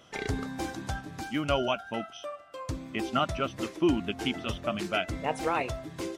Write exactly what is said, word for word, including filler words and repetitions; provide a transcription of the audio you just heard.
You know what, folks? It's not just the food that keeps us coming back. That's right.